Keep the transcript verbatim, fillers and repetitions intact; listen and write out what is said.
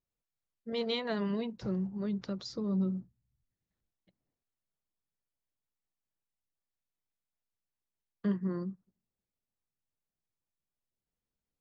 Menina, muito, muito absurdo. Uhum.